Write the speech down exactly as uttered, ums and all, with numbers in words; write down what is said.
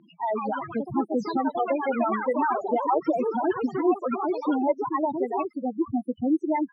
ja, das hat sich schon vorweggenommen. Genau, der Autor ist heute groß und heute heute aller Leute, da Buchmesse kennenzulernen.